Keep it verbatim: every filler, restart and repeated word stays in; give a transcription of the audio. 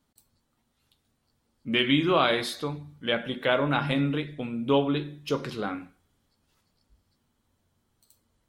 Debido a esto, le aplicaron a Henry un doble chokeslam.